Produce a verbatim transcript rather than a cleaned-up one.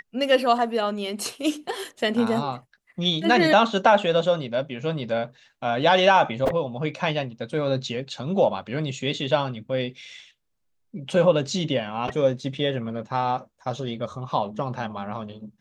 那个时候还比较年轻，虽然听起来很，啊，你那你但是当时大学的时候，你的比如说你的呃压力大，比如说会我们会看一下你的最后的结成果嘛，比如说你学习上你会最后的绩点啊，最后的 G P A 什么的，它它是一个很好的状态嘛，然后你